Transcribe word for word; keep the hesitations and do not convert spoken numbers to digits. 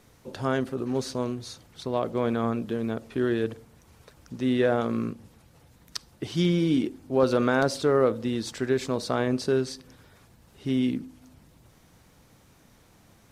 Time for the Muslims. There's a lot going on during that period. The um, he was a master of these traditional sciences. He